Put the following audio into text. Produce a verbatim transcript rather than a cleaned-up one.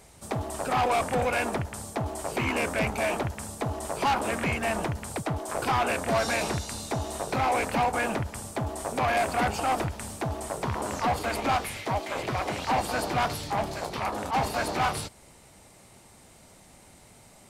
Grauer Boden, viele Bänke, harte Minen, kahle Bäume, graue Tauben, neuer Treibstoff. Auf das Platz, auf das Platz, auf das Platz, auf das Platz, auf das Platz.